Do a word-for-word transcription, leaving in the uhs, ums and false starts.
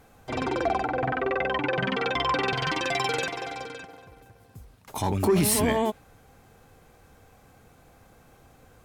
かっこいいっすね。